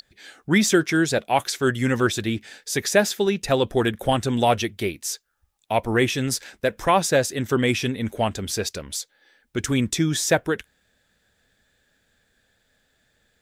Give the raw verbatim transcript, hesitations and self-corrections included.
Researchers at Oxford University successfully teleported quantum logic gates, operations that process information in quantum systems, between two separate